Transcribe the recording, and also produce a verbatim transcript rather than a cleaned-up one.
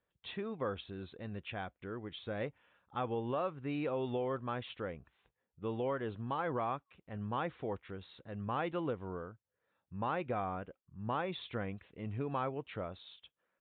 two verses in the chapter which say, I will love thee, O Lord, my strength. The Lord is my rock and my fortress and my deliverer, my God, my strength, in whom I will trust.